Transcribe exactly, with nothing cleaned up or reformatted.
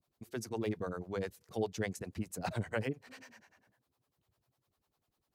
physical labor with cold drinks and pizza, right?